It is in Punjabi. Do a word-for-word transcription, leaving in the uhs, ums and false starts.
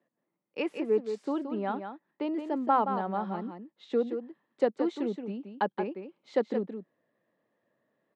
ਇਸ ਵਿੱਚ ਸੁਰ ਦੀਆਂ ਤਿੰਨ ਸੰਭਾਵਨਾਵਾਂ ਹਨ: ਸ਼ੁੱਧ, ਚਤੁਸ਼ਰੁਤੀ ਅਤੇ ਸ਼ਤਰੁਤੀ।